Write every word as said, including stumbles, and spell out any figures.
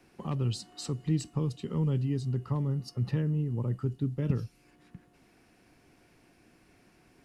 others, so please post your own ideas in the comments and tell me what I could do better.